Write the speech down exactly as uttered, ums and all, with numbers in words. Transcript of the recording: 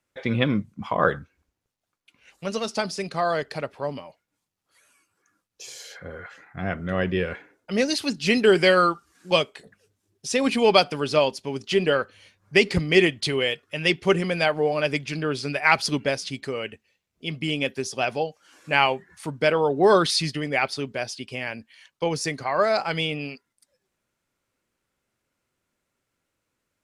affecting him hard. When's the last time Sin Cara cut a promo? Uh, I have no idea. I mean, at least with Jinder, they're, look, say what you will about the results, but with Jinder, they committed to it, and they put him in that role, and I think Jinder is in the absolute best he could in being at this level. Now, for better or worse, he's doing the absolute best he can. But with Sin Cara, I mean,